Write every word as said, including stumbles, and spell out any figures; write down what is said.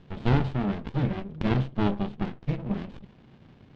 is also including guest vocals by Pete Wentz,